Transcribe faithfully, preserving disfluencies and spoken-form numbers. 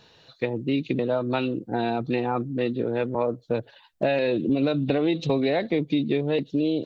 कह दी कि मेरा मन अ, अपने आप में जो है बहुत अ, मतलब द्रवित हो गया, क्योंकि जो है इतनी